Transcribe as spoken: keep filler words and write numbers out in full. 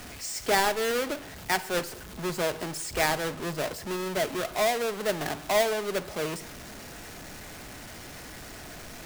Scattered efforts result in scattered results, meaning that you're all over the map, all over the place,